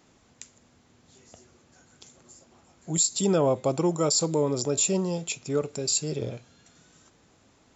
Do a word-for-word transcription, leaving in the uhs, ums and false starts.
устинова подруга особого назначения четвертая серия